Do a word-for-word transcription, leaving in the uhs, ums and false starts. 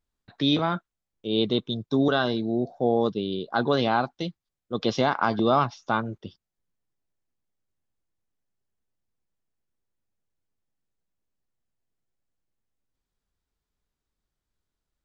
creativa, eh, de pintura, de dibujo, de algo de arte, lo que sea, ayuda bastante.